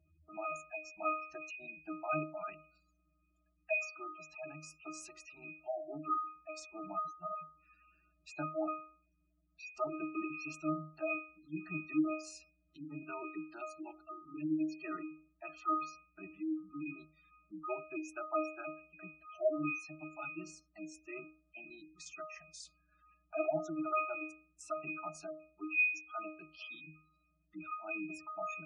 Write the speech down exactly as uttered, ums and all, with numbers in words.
minus x minus fifteen divided by x squared plus ten x plus sixteen all over x squared minus nine. Step one. Start the belief system that you can do this, even though it does look a little bit scary at first. But if you really go through step by step, you can totally simplify this and state any restrictions. I'm also going to write down this second concept, which is kind of the key behind this question.